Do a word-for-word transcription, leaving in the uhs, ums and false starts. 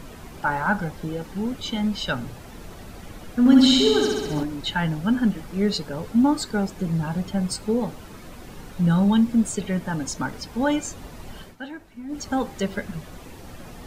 Biography of Wu Qiansheng. And when she was born in China one hundred years ago, most girls did not attend school. No one considered them as smart as boys, but her parents felt differently.